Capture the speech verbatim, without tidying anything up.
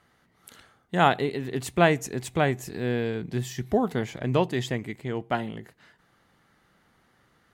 Ja, het splijt, het splijt uh, de supporters. En dat is denk ik heel pijnlijk.